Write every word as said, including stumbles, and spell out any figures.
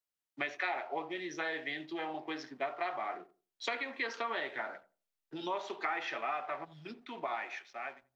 Mas, cara, organizar evento é uma coisa que dá trabalho. Só que a questão é, cara, o nosso caixa lá tava muito baixo, sabe?